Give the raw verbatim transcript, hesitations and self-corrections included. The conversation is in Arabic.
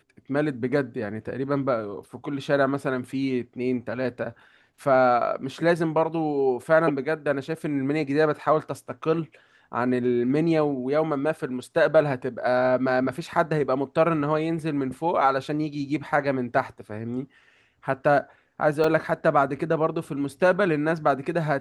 اتملت بجد يعني، تقريبا بقى في كل شارع مثلا في اتنين تلاتة. فمش لازم برضو فعلا بجد، انا شايف ان المنيا الجديدة بتحاول تستقل عن المنيا، ويوما ما في المستقبل هتبقى ما ما فيش حد هيبقى مضطر ان هو ينزل من فوق علشان يجي يجيب حاجة من تحت، فاهمني؟ حتى عايز اقول لك، حتى بعد كده برضو في المستقبل الناس بعد كده